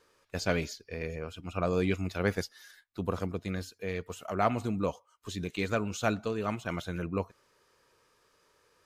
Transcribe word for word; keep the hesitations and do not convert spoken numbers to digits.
Ya sabéis, eh, os hemos hablado de ellos muchas veces. Tú, por ejemplo, tienes, eh, pues hablábamos de un blog. Pues si le quieres dar un salto, digamos, además en el blog